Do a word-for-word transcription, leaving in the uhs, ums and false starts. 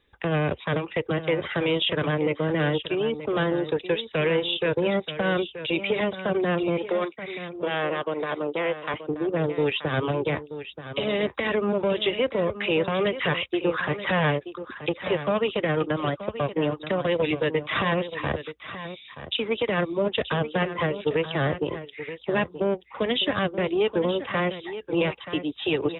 سلام خدمت همه شنوندگان عزیز. من دکتر سارا اشراقی هستم، جی پی هستم در ملبورن و روان درمانگر تحلیلی و زوج درمانگر. در مواجهه با پیغام تهدید و خطر، اتفاقی که در اون ما اتفاق میفته آقای قلیزاده ترس هست. چیزی که در موج اول تجربه کردیم و با کنش اولیه به اون ترس ریاکتیویتی اوست.